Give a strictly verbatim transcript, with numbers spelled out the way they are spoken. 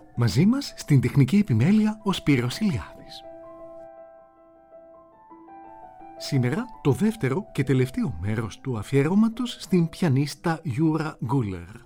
Μαζί μας στην τεχνική επιμέλεια ο Σπύρος Ηλιάδης. Σήμερα το δεύτερο και τελευταίο μέρος του αφιέρωματος στην πιανίστα Γιούρα Γκούλερ.